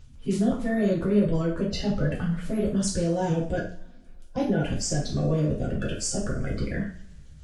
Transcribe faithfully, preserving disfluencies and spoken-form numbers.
He's not very agreeable or good-tempered. I'm afraid it must be allowed, but I'd not have sent him away without a bit of supper, my dear.